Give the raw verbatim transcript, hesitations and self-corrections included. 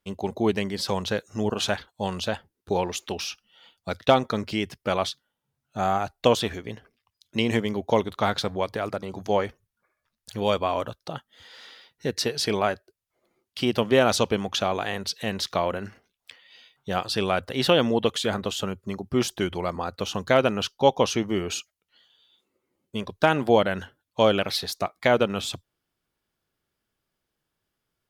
niin kun kuitenkin se on se nurse, on se puolustus. Vaikka Duncan Keith pelasi ää, tosi hyvin, niin hyvin kuin kolmekymmentäkahdeksanvuotiaalta niin kuin voi, voi vaan odottaa. Et se, sillä että Keith on vielä sopimuksen alla ens, ensi kauden, ja sillä että isoja muutoksiahan tuossa nyt niin kuin pystyy tulemaan, että tuossa on käytännössä koko syvyys niin kuin tämän vuoden Oilersista käytännössä